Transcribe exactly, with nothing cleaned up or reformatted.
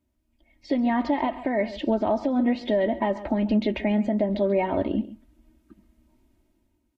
Sunyata at first was also understood as pointing to transcendental reality.